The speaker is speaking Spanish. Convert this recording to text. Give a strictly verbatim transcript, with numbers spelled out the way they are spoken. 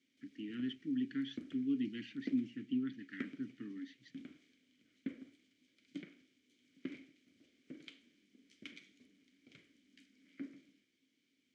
Actividades Públicas tuvo diversas iniciativas de carácter progresista.